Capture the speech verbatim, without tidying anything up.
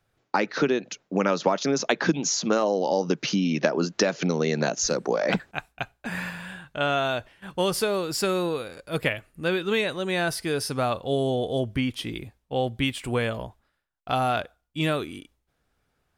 I couldn't, when I was watching this, I couldn't smell all the pee that was definitely in that subway. uh, well, so, so, okay. Let me, let me, let me ask you this about old, old Beachy, old beached whale. Uh, you know,